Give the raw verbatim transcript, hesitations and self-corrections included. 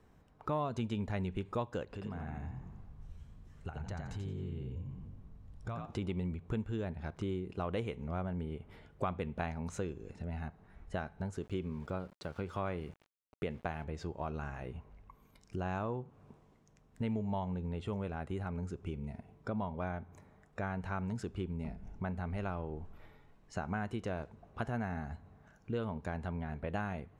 ก็จริงๆ Tiny Pig ก็เกิดขึ้นมาหลังจากที่ก็จริงๆเป็นเพื่อนๆนะครับที่เราได้เห็นว่ามันมีความเปลี่ยนแปลงของสื่อใช่ไหมครับจากหนังสือพิมพ์ก็จะค่อยๆเปลี่ยนแปลงไปสู่ออนไลน์แล้วในมุมมองหนึ่งในช่วงเวลาที่ทำหนังสือพิมพ์เนี่ยก็มองว่าการทำหนังสือพิมพ์เนี่ยมันทำให้เราสามารถที่จะพัฒนาเรื่องของการทำงานไปได้